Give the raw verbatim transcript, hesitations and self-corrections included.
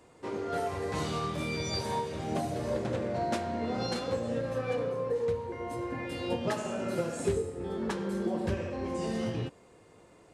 On passe à la basse.